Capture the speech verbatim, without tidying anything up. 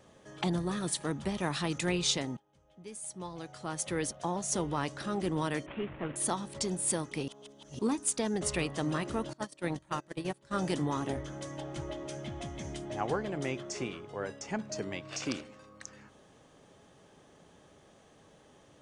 and allows for better hydration. This smaller cluster is also why Kangen water tastes so soft and silky. Let's demonstrate the microclustering property of Kangen water. Now we're going to make tea, or attempt to make tea.